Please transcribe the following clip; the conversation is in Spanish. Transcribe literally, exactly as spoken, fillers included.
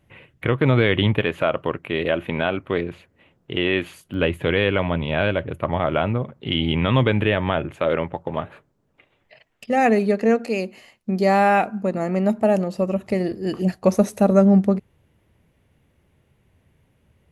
Creo que nos debería interesar porque al final, pues, es la historia de la humanidad de la que estamos hablando y no nos vendría mal saber un poco más. Claro, y yo creo que ya, bueno, al menos para nosotros que l- las cosas tardan un poquito